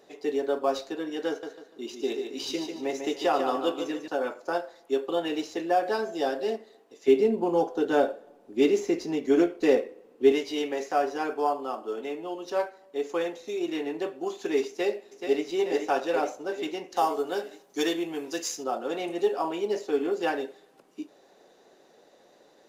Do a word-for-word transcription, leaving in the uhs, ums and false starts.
ya da başkaları ya da işte işin mesleki anlamda bizim taraftan yapılan eleştirilerden ziyade Fed'in bu noktada veri setini görüp de vereceği mesajlar bu anlamda önemli olacak. F O M C üyelerinin de bu süreçte vereceği mesajlar aslında Fed'in tavrını görebilmemiz açısından önemlidir. Ama yine söylüyoruz yani